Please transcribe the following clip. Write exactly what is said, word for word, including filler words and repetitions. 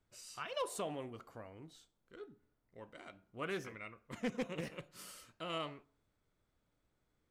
I know someone with Crohn's. Good or bad? What is it? I mean, I don't. um,